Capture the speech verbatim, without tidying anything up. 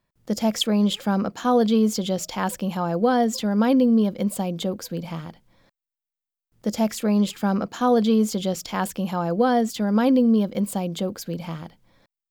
The text ranged from apologies to just asking how I was to reminding me of inside jokes we'd had. The text ranged from apologies to just asking how I was to reminding me of inside jokes we'd had.